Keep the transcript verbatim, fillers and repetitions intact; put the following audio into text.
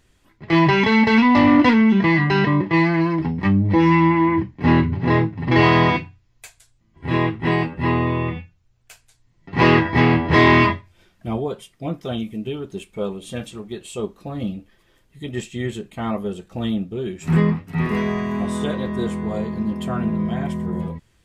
Now what, one thing you can do with this pedal is, since it'll get so clean, you can just use it kind of as a clean boost. By setting it this way and then turning the master up,